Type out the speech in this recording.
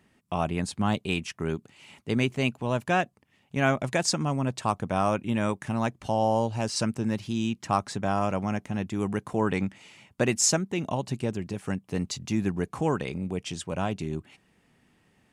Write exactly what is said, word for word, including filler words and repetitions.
audience, my age group, they may think, well, I've got, you know, I've got something I want to talk about, you know, kind of like Paul has something that he talks about. I want to kind of do a recording, but it's something altogether different than to do the recording, which is what I do.